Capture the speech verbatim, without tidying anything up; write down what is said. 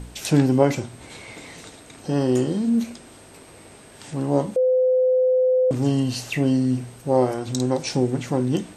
to the motor. And we want these three wires, and we're not sure which one yet.